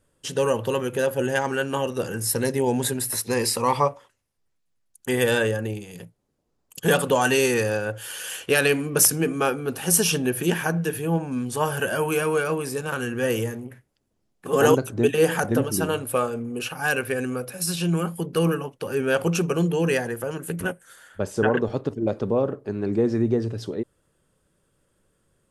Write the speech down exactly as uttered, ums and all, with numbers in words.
مش دوري ابطال قبل كده، فاللي هي عاملاه النهارده السنه دي هو موسم استثنائي الصراحه. هي يعني ياخدوا عليه آه، يعني، بس م- ما ما تحسش ان في حد فيهم ظاهر قوي قوي قوي زياده عن الباقي يعني. ولو عندك ديم ديمبلي حتى ديمبلي. مثلا، فمش عارف يعني، ما تحسش انه ياخد دوري الابطال، ما ياخدش البالون دور يعني، فاهم الفكره؟ بس برضه حط في الاعتبار ان الجائزه دي جائزه تسويقيه.